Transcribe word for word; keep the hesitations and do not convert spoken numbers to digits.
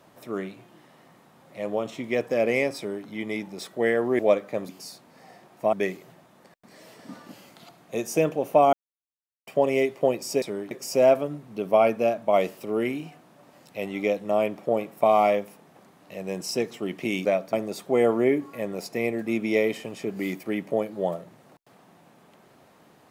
three. And once you get that answer, you need the square root of what it comes to be. It simplifies twenty-eight point six seven, divide that by three, and you get nine point five, and then six repeats. Find the square root, and the standard deviation should be three point one.